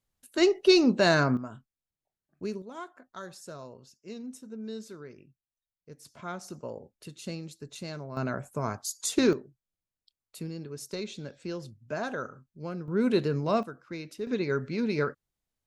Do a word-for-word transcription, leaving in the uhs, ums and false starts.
thinking them. We lock ourselves into the misery. It's possible to change the channel on our thoughts. Two, tune into a station that feels better, one rooted in love or creativity or beauty or